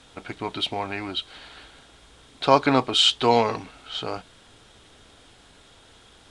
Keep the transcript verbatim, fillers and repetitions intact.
I picked him up this morning. He was talking up a storm. So